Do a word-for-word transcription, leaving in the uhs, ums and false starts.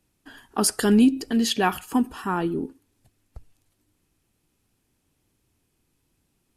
Aus Granit an die Schlacht von Paju.